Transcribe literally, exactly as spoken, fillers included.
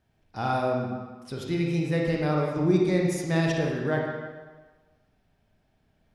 Um, so Stephen King's Dead came out over the weekend, smashed every record.